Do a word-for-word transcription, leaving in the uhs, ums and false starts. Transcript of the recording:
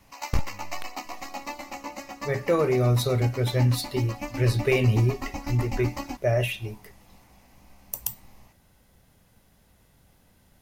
Vettori also represents the Brisbane Heat in the Big Bash League.